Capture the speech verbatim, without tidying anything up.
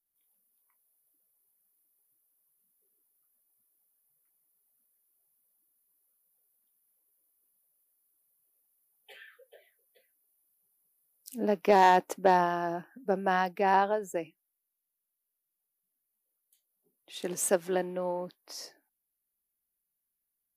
לגעת במאגר הזה של סבלנות,